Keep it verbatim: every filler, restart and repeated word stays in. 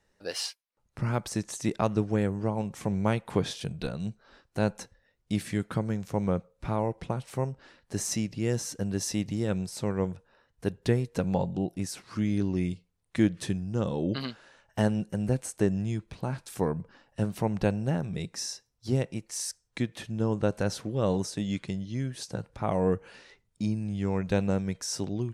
this. Perhaps it's the other way around from my question then, that if you're coming from a power platform, the C D S and the C D M sort of, the data model is really good to know. Mm-hmm. And and that's the new platform. And from Dynamics, yeah, it's good to know that as well. So you can use that power in your Dynamics solution.